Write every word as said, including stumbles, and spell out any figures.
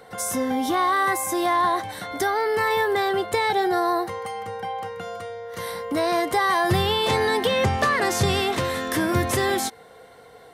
すやすやどんな夢見てるのねえダーリン脱ぎっぱなし